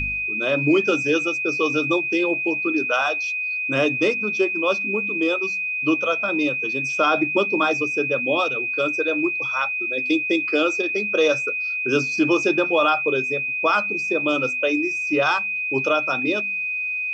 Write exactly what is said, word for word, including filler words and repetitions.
né? Muitas vezes as pessoas às vezes, não têm oportunidade, né, nem do diagnóstico, muito menos do tratamento. A gente sabe, quanto mais você demora, o câncer é muito rápido, né? Quem tem câncer tem pressa. Às vezes, se você demorar, por exemplo, quatro semanas para iniciar o tratamento,